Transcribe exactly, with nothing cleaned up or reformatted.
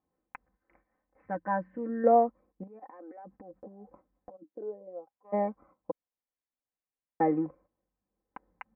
Sakasu lɔ ye abla poko contre le ke Mali.